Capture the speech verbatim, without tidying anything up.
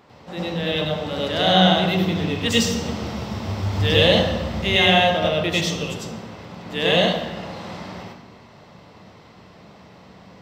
যে এই আয়াত তারা পেশ করেছেন যে